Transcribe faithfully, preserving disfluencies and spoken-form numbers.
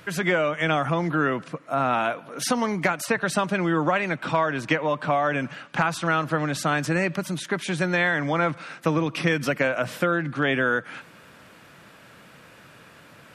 Years ago in our home group, uh, someone got sick or something. We were writing a card, his get well card, and passed around for everyone to sign. Said, hey, put some scriptures in there. And one of the little kids, like a, a third grader,